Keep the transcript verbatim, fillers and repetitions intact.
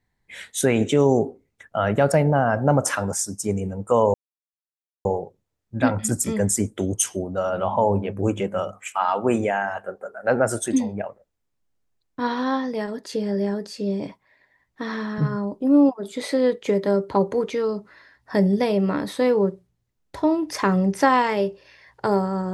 所以就呃要在那那么长的时间，你能够让自己跟自己独处的，嗯嗯、然后也不会觉得乏味呀、啊、等等的，那那是最重要的。嗯、啊，了解了解啊，嗯因为我就是觉得跑步就很累嘛，所以我通常在呃。